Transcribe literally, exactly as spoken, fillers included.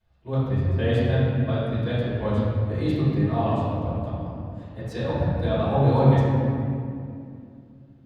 Luettiin seisten, laitettiin teksti pois ja istuttiin alas opettamaan. Että se opettajalla oli oikeasti